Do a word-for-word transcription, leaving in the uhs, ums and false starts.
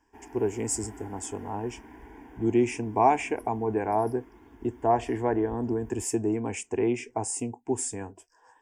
por agências internacionais, duration baixa a moderada e taxas variando entre C D I mais três a cinco por cento.